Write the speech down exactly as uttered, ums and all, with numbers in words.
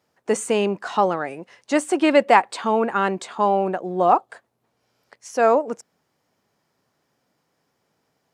the same coloring, just to give it that tone on tone look. So let's